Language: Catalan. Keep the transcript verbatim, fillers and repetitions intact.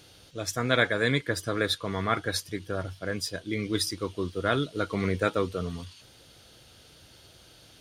L'estàndard acadèmic que estableix com a marc estricte de referència lingüisticocultural la comunitat autònoma.